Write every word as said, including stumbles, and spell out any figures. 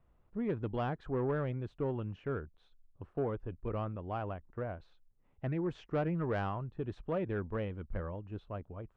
Three of the blacks were wearing the stolen shirts, a fourth had put on the lilac dress, and they were strutting around to display their brave apparel just like Whitefoot.